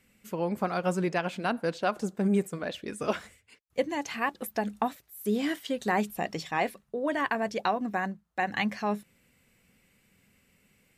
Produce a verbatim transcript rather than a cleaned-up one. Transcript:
von eurer solidarischen Landwirtschaft. Das ist bei mir zum Beispiel so. In der Tat ist dann oft sehr viel gleichzeitig reif oder aber die Augen waren beim Einkauf